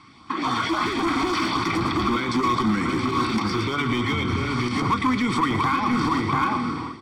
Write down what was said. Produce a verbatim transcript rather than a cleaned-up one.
Glad you all can make it. This better be good. What can we do for you, Kyle?